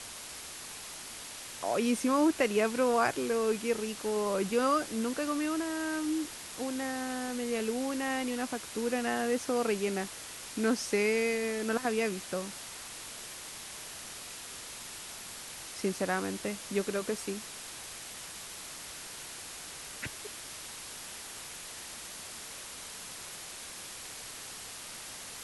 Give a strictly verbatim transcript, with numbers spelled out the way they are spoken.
Oye, sí me gustaría probarlo, qué rico. Yo nunca comí una, una media luna, ni una factura, nada de eso rellena. No sé, no las había visto, sinceramente. Yo creo que sí.